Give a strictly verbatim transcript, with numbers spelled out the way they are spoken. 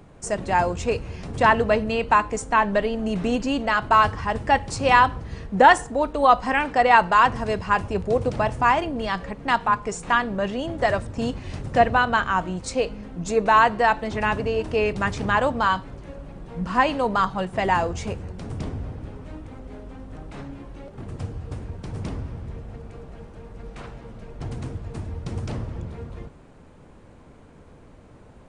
સર્જાયો છે. ચાલુ મહિને પાકિસ્તાન મરીનની બીજી નાપાક હરકત છે આ. દસ બોટો અપહરણ કર્યા બાદ હવે ભારતીય બોટ ઉપર ફાયરિંગની આ ઘટના પાકિસ્તાન મરીન તરફથી કરવામાં આવી છે. જે બાદ આપણે જણાવી દઈએ કે માછીમારોમાં ભયનો માહોલ ફેલાયો છે.